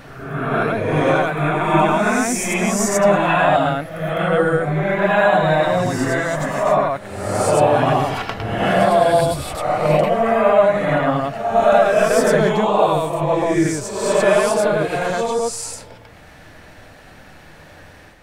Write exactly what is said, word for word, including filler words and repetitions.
Alright, we got nice still on. Remember, now we're at your truck. So, that's what I do love about these. So they also have the catch books.